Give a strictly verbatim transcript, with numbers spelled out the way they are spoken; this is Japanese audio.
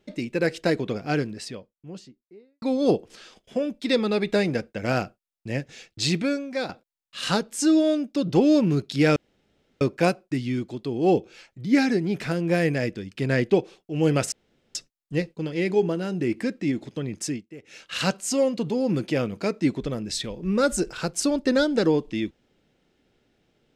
えていただきたいことがあるんですよ。もし英語を本気で学びたいんだったら、ね、自分が発音とどう向き合うかっていうことをリアルに考えないといけないと思います。ね、この英語を学んでいくっていうことについて、発音とどう向き合うのかっていうことなんですよ。まず発音って何だろうっていう